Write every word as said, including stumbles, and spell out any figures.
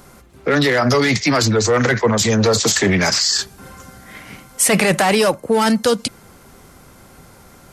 fueron llegando víctimas y los fueron reconociendo a estos criminales. Secretario, ¿cuánto tiempo